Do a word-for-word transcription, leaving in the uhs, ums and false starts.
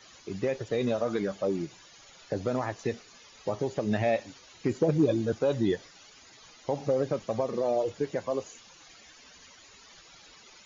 الدقيقه تسعين يا راجل يا طيب، كسبان واحد صفر وهتوصل نهائي في ثانيه الا ثانيه. هوب يا باشا، انت بره افريقيا خالص.